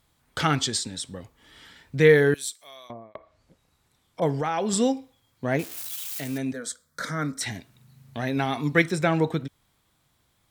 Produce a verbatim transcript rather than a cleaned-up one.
consciousness, bro. There's uh, arousal, right? And then there's content, right? Now, I'm going to break this down real quickly.